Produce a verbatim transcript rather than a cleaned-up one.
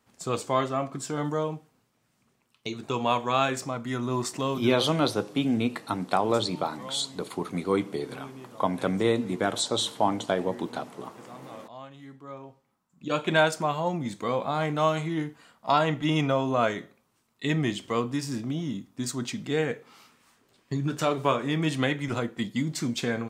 So as far as I'm concerned, bro, even though my rides might be a little slow... Hi ha zones de pícnic amb taules i bancs, de formigó i pedra, com també diverses fonts d'aigua potable. On here, bro. Y'all can ask my homies, bro. I ain't on here. I ain't being no, like, image, bro. This is me. This is what you get. You gonna talk about image, maybe like the YouTube channel.